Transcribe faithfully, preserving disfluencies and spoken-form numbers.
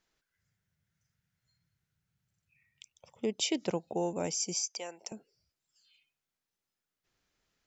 включи другого ассистента